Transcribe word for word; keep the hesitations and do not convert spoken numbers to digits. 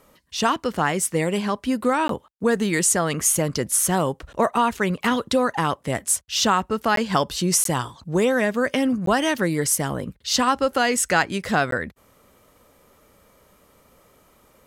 Shopify's there to help you grow. Whether you're selling scented soap or offering outdoor outfits, Shopify helps you sell. Wherever and whatever you're selling, Shopify's got you covered.